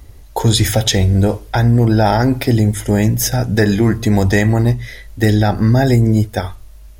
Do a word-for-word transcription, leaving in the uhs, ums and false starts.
Così facendo annulla anche l'influenza dell'ultimo demone della malignità.